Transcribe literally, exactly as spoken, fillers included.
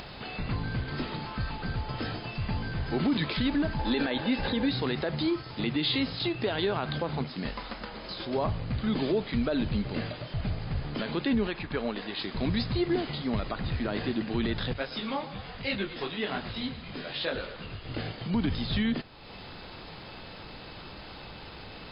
Au bout du crible, l'émail distribue sur les tapis les déchets supérieurs à trois centimètres, soit plus gros qu'une balle de ping-pong. D'un côté, nous récupérons les déchets combustibles, qui ont la particularité de brûler très facilement et de produire ainsi de la chaleur. Bout de tissu,